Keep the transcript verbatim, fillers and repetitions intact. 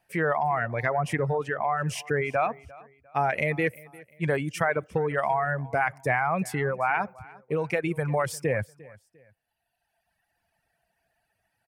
your arm. Like I want you to hold your arm straight up. Uh, and if, you know, you try to pull your arm back down to your lap, it'll get even more stiff.